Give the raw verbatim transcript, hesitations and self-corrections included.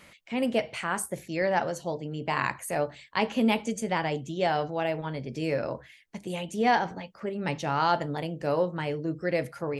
kind of get past the fear that was holding me back. So I connected to that idea of what I wanted to do. But the idea of like quitting my job and letting go of my lucrative career